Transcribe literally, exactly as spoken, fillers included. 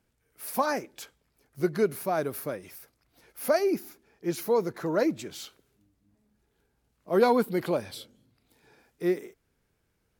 fight the good fight of faith. Faith is for the courageous. Are y'all with me, class? It,